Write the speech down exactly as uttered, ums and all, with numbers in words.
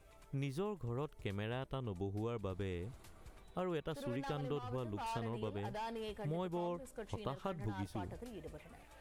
নিজৰ ঘৰত কেমেৰা এটা নবহুৱাৰ বাবে আৰু এটা চুৰিকাণ্ডত হোৱা লোকচানৰ বাবে মই বৰ হতাশাত ভুগিছোঁ।